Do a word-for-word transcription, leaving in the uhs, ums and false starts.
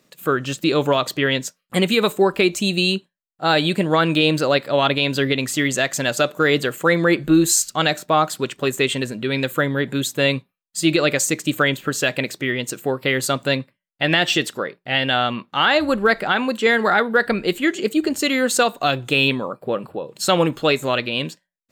for just the overall experience. And if you have a four K T V, uh, you can run games that, like a lot of games are getting Series X and S upgrades or frame rate boosts on Xbox, which PlayStation isn't doing the frame rate boost thing. So you get like a sixty frames per second experience at four K or something. And that shit's great. And um, I would rec- I'm with Jaren where I would recommend, if you're if you consider yourself a gamer, quote unquote, someone who plays a lot of games,